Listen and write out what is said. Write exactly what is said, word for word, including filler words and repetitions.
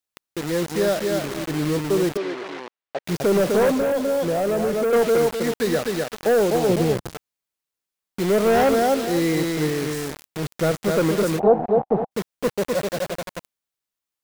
experiencia y experimento de que aquí se me asombra, me habla muy feo, pero existe ya. Oh, no, no. Si no es real, real eh, pues buscar tratamientos.